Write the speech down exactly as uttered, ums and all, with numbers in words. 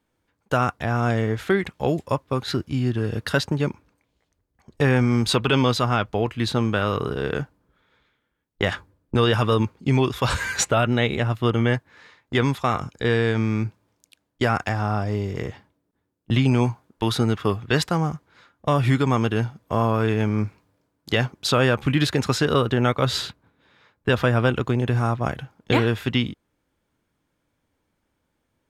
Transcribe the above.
der er øh, født og opvokset i et øh, kristent hjem. Øhm, så på den måde så har abort ligesom været øh, ja, noget, jeg har været imod fra starten af. Jeg har fået det med hjemmefra. Øhm, jeg er øh, lige nu bosiddende på Vestamager og hygger mig med det. Og øh, ja, så er jeg politisk interesseret, og det er nok også derfor, jeg har valgt at gå ind i det her arbejde. Ja. Øh, fordi